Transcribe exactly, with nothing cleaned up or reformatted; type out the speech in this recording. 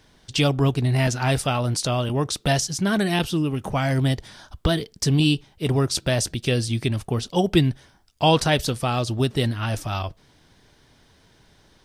jailbroken and has iFile installed. It works best. It's not an absolute requirement, but to me, it works best because you can, of course, open all types of files within iFile.